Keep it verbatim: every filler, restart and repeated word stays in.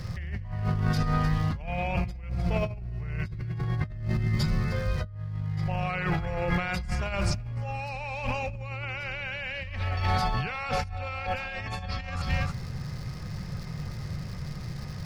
Gone with the wind. My romance has flown away. Yesterday's